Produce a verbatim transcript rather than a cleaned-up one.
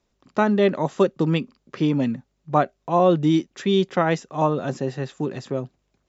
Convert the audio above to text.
Tan then offered to make payment but all the three tries all unsuccessful as well